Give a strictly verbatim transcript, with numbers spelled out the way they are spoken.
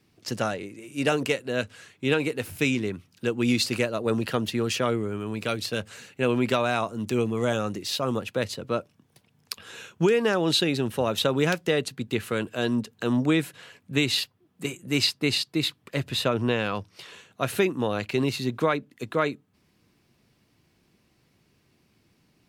today. You don't get the you don't get the feeling that we used to get, like when we come to your showroom and we go to, you know, when we go out and do them around. It's so much better. But we're now on season five, so we have dared to be different. And and with this this this this episode now, I think, Mike, and this is a great a great